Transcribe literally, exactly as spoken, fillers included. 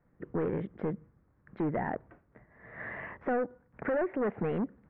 way to do that. So for those listening,